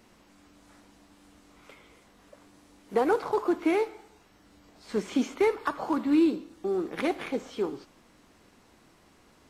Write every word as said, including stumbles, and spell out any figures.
D'un autre côté, ce système a produit une répression.